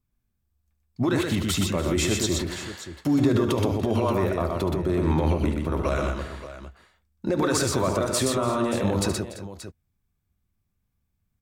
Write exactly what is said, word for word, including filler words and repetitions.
Bude chtít případ vyšetřit, půjde do toho po hlavě a to by mohl být problém. Nebude se chovat racionálně, emoce...